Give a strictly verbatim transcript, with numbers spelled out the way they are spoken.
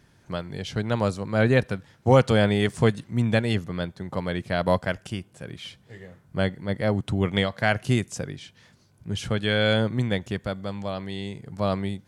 menni, és hogy nem az van, mert érted, volt olyan év, hogy minden évben mentünk Amerikába, akár kétszer is. Igen. Meg, meg é u turné akár kétszer is. És hogy uh, mindenképp ebben valami, valami